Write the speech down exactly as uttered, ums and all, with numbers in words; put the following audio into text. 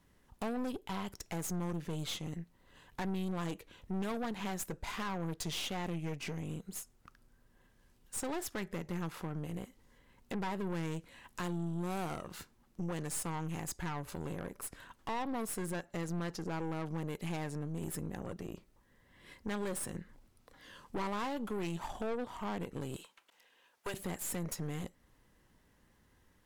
only act as motivation. I mean, like, no one has the power to shatter your dreams. So let's break that down for a minute. And by the way, I love when a song has powerful lyrics, almost as, as much as I love when it has an amazing melody. Now listen, while I agree wholeheartedly with that sentiment,